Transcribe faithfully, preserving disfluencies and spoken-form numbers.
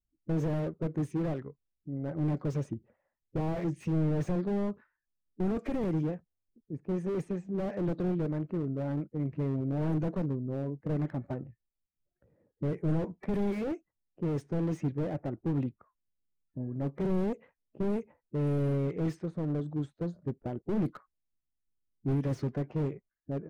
O sea, por decir algo, una, una cosa así. Ya, si es algo, uno creería, es que ese, ese es la, el otro dilema en que uno, en que uno anda cuando uno crea una campaña. Eh, uno cree que esto le sirve a tal público. Uno cree que eh, estos son los gustos de tal público. Y resulta que